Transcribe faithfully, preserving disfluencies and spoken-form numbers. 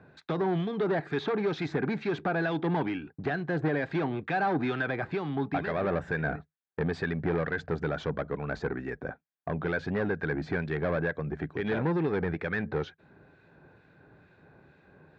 Todo un mundo de accesorios y servicios para el automóvil. Llantas de aleación, car audio, navegación, multimedia... Acabada la cena, M se limpió los restos de la sopa con una servilleta. Aunque la señal de televisión llegaba ya con dificultad. En el módulo de medicamentos...